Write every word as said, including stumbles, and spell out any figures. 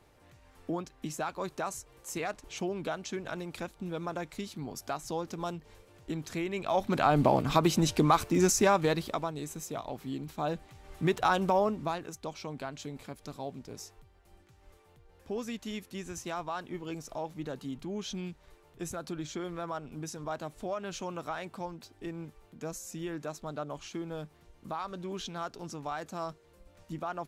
Und ich sage euch, das zehrt schon ganz schön an den Kräften, wenn man da kriechen muss. Das sollte man im Training auch mit einbauen. Habe ich nicht gemacht dieses Jahr, werde ich aber nächstes Jahr auf jeden Fall mit einbauen, weil es doch schon ganz schön kräfteraubend ist. Positiv dieses Jahr waren übrigens auch wieder die Duschen. Ist natürlich schön, wenn man ein bisschen weiter vorne schon reinkommt in das Ziel, dass man dann noch schöne warme Duschen hat und so weiter. Die waren auf